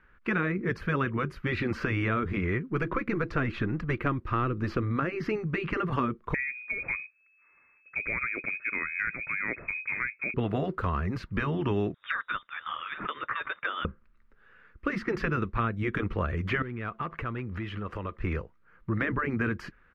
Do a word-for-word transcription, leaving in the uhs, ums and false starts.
G'day, it's Phil Edwards, Vision C E O here, with a quick invitation to become part of this amazing beacon of hope of all kinds, build or... Please consider the part you can play during our upcoming Vision-a-thon appeal, remembering that it's